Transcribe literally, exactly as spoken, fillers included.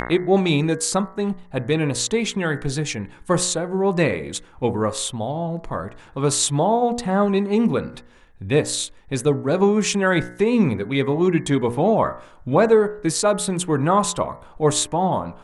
It will mean that something had been in a stationary position for several days over a small part of a small town in England. This is the revolutionary thing that we have alluded to before. Whether the substance were nostoc or spawn